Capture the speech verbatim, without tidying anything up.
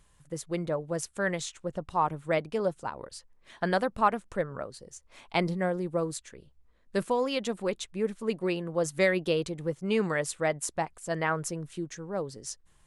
This window was furnished with a pot of red gilliflowers, another pot of primroses, and an early rose tree, the foliage of which, beautifully green, was variegated with numerous red specks announcing future roses.